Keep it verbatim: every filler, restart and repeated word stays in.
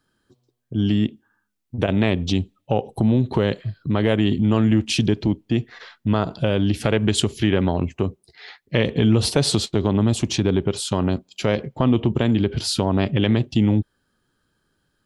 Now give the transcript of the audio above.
li danneggi o comunque magari non li uccide tutti, ma eh, li farebbe soffrire molto. E, e lo stesso secondo me succede alle persone, cioè quando tu prendi le persone e le metti in un